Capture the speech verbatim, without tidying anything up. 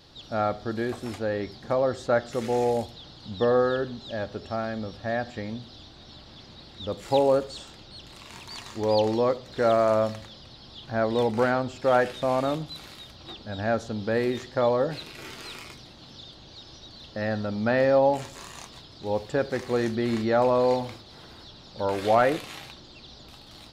uh, produces a color sexable bird at the time of hatching. The pullets will look, uh, have little brown stripes on them and have some beige color. And the male will typically be yellow or white.